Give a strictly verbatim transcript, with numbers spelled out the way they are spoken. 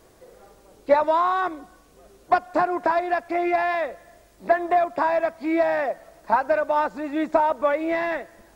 कि अवाम पत्थर उठाई रखी है, डंडे उठाए रखी है। हैदर अब्बास रिजवी साहब वही हैं